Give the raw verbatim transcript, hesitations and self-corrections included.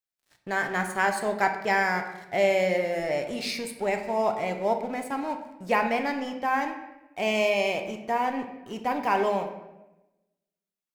Να, να σάσω κάποια ε, issues που έχω εγώ που μέσα μου. Για μένα ήταν, ε, ήταν, ήταν καλό.